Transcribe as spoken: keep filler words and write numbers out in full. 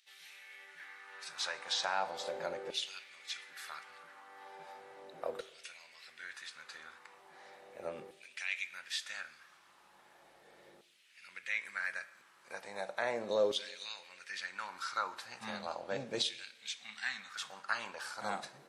Zeker s'avonds, dan kan ik de slaap nooit zo goed vatten. Ook dat wat er allemaal gebeurd is natuurlijk. En dan, dan kijk ik naar de sterren. En dan bedenk ik mij dat, dat in het eindeloze heelal, want het is enorm groot, hè, het heelal. Weet, weet je dat? Het is oneindig. Het is oneindig groot. Ja.